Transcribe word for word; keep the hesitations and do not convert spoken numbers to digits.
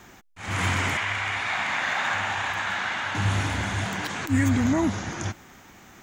Lindo, não?